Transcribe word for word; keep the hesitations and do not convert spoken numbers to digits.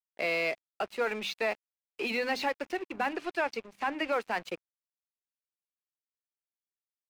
E, atıyorum işte İlina Şahik'le tabii ki ben de fotoğraf çektim. Sen de görsen çek.